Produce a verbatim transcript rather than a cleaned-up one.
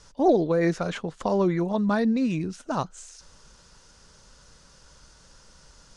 Always I shall follow you on my knees thus.